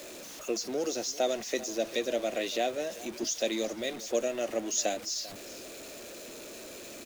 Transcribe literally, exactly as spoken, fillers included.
Els murs estaven fets de pedra barrejada i posteriorment foren arrebossats.